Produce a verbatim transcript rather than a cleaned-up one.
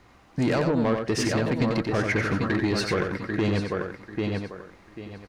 The album marked a significant departure from previous work, being a